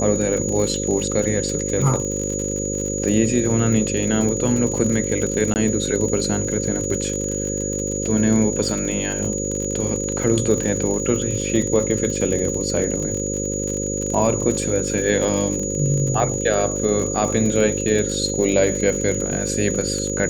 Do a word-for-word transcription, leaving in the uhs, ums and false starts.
और उधर वो स्पोर्ट्स का रिहर्सल चल रहा। तो ये चीज़ होना नहीं चाहिए ना। वो तो हम लोग खुद में खेल रहे थे, ना ही दूसरे को परेशान करते थे ना कुछ, तो उन्हें वो पसंद नहीं आया। तो खड़ूस तो थे, तो वो तो ठीक हुआ कि फिर चले गए, वो साइड हो गए। और कुछ वैसे आ, आप क्या आप आप इंजॉय किए स्कूल लाइफ या फिर ऐसे ही बस कट